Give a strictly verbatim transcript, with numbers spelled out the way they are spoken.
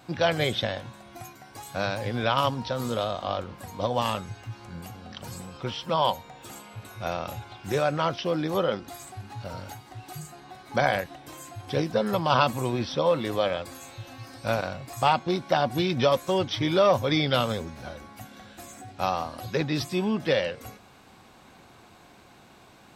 incarnation uh, in Ramchandra or Bhagavan Krishna, uh, they were not so liberal. Uh, but Chaitanya Mahaprabhu is so liberal. Uh, Papi tapi jato chilo hari name uddhar. Uh, they distributed